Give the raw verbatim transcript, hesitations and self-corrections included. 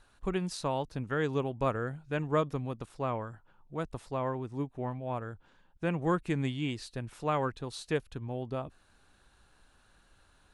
Put in salt and very little butter, then rub them with the flour. Wet the flour with lukewarm water. Then work in the yeast and flour till stiff to mold up.